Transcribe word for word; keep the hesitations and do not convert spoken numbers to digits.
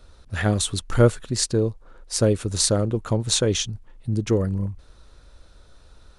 The house was perfectly still, save for the sound of conversation in the drawing-room.